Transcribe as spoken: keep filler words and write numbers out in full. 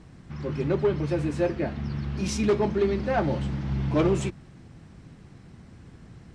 porque no pueden posarse cerca. Y si lo complementamos con un